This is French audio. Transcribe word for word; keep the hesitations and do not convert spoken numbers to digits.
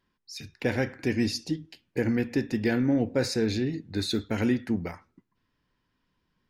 Cette caractéristique permettait également aux passagers de se parler tout bas.